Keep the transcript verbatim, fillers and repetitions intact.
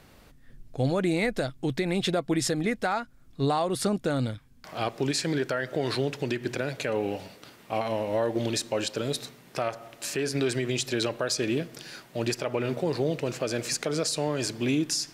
Como orienta o tenente da Polícia Militar, Lauro Santana. A Polícia Militar, em conjunto com o DEPTRAN, que é o, a, o órgão municipal de trânsito, tá, fez em dois mil e vinte e três uma parceria, onde eles trabalham em conjunto, onde fazendo fiscalizações, blitz,